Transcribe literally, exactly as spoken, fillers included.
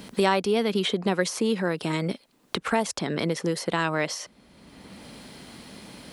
The idea that he should never see her again depressed him in his lucid hours.